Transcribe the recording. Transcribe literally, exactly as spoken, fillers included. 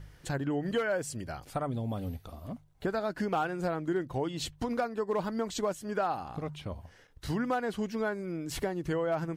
자리를 옮겨야 했습니다. 사람이 너무 많이 오니까. 게다가 그 많은 사람들은 거의 십 분 간격으로 한 명씩 왔습니다. 그렇죠. 둘만의 소중한 시간이 되어야 하는